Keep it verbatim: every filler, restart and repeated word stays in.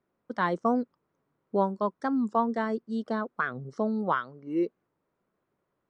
大風，旺角金芳街依家橫風橫雨